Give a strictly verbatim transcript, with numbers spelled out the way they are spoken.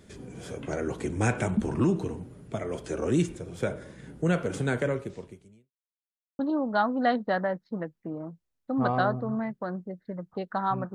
O sea, para los que matan por lucro, para los terroristas. O sea, una persona, Carol, que porque मुझे वो गांव की life ज्यादा अच्छी लगती है। तुम बताओ हाँ तुम्हें कौन सी अच्छी लगती है, कहाँ मतलब